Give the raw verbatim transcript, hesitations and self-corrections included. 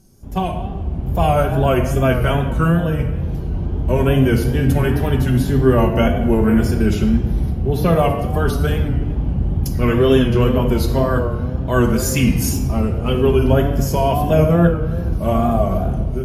Top five lights that I found currently owning this new twenty twenty-two Subaru Outback Wilderness Edition. We'll start off the first thing that I really enjoy about this car are the seats. I, I really like the soft leather. Uh,